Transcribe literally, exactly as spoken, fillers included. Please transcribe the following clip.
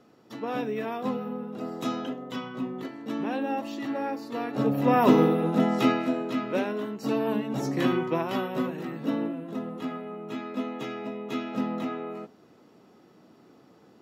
by the hours. My love, she laughs like the flowers Valentines can buy her.